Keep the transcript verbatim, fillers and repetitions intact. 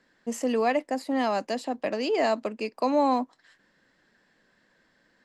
Ese lugar es casi una batalla perdida, porque cómo